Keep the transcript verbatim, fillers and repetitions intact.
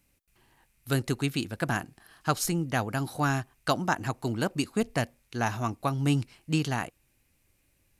Vâng, thưa quý vị và các bạn, học sinh Đào Đăng Khoa cõng bạn học cùng lớp bị khuyết tật là Hoàng Quang Minh đi lại